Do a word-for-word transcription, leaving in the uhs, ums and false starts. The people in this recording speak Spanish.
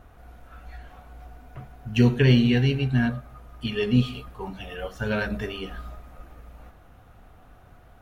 yo creí adivinar, y le dije con generosa galantería: